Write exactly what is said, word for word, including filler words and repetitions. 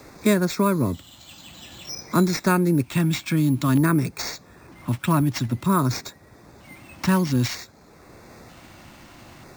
Yeah, that's right, Rob. Understanding the chemistry and dynamics of climates of the past tells us